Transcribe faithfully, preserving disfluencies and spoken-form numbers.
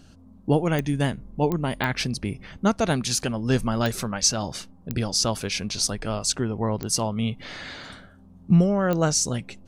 what would I do then? What would my actions be? Not that I'm just going to live my life for myself and be all selfish and just like, oh, screw the world, it's all me. More or less like,